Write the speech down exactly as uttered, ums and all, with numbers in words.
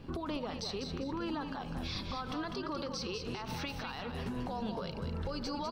পড়ে গেছে পুরো এলাকায়। ঘটনাটি ঘটেছে আফ্রিকার কঙ্গোয়। ওই যুবক